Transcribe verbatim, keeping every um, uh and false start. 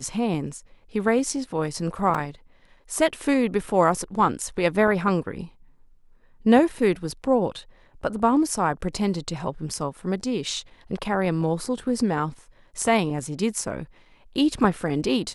his hands, he raised his voice and cried, "Set food before us at once, we are very hungry." No food was brought, but the Barmecide pretended to help himself from a dish and carry a morsel to his mouth, saying as he did so, "Eat, my friend, eat,